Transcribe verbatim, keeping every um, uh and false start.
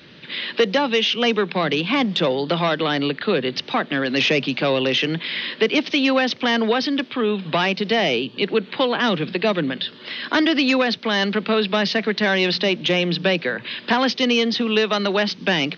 The dovish Labor Party had told the hardline Likud, its partner in the shaky coalition, that if the U S plan wasn't approved by today, it would pull out of the government. Under the U S plan proposed by Secretary of State James Baker, Palestinians who live on the West Bank